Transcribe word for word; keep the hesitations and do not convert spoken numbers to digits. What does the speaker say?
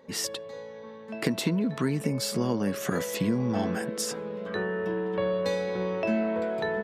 Continue breathing slowly for a few moments.